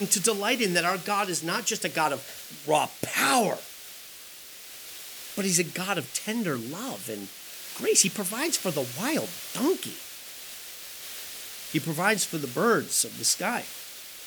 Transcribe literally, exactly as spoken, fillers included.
to delight in that our God is not just a God of raw power, but he's a God of tender love and grace. He provides for the wild donkey. He provides for the birds of the sky.